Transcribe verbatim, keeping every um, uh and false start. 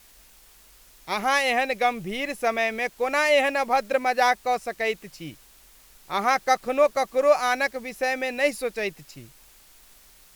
अहाँ एहन गम्भीर समयमे कोना एहन अभद्र मजाक कऽ सकैत छी? अहाँ कखनो ककरो आनक विषयमे नहि सोचैत छी।